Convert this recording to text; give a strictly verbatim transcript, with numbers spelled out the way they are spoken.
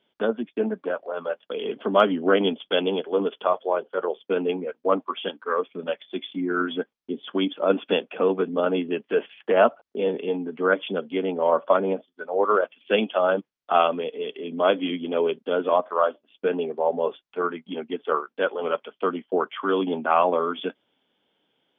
does extend the debt limit. From my view, reining in spending, it limits top-line federal spending at one percent growth for the next six years. It sweeps unspent COVID money. It's a step in, in the direction of getting our finances in order. At the same time, um, in, in my view, you know, it does authorize the spending of almost thirty, you know, gets our debt limit up to thirty-four trillion dollars.